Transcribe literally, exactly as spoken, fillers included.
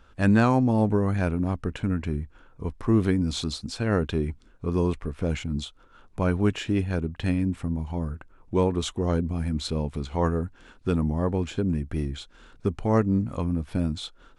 And now Marlborough had an opportunity of proving the sincerity of those professions by which he had obtained from a heart, well described by himself as harder than a marble chimney-piece, the pardon of an offense